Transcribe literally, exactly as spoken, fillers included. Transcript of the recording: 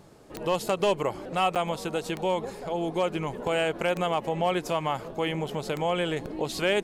Dosta dobro. Nadamo se da će Bog ovu godinu koja je pred nama po molitvama kojim smo se molili osvetiti